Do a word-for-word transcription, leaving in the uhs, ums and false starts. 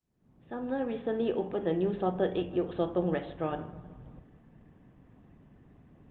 Sumner recently opened a new Salted Egg Yolk Sotong restaurant